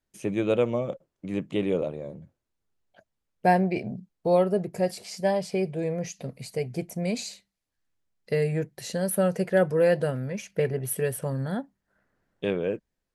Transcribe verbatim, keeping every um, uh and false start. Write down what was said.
hissediyorlar ama gidip geliyorlar yani. Ben bir bu arada birkaç kişiden şey duymuştum. İşte gitmiş e, yurt dışına, sonra tekrar buraya dönmüş belli bir süre sonra. Evet.